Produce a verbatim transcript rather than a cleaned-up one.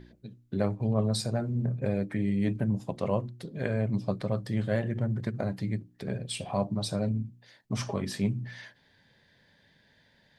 لو هو مثلا آه، بيدمن مخدرات، آه، المخدرات دي غالبا بتبقى نتيجة آه، صحاب مثلا مش كويسين.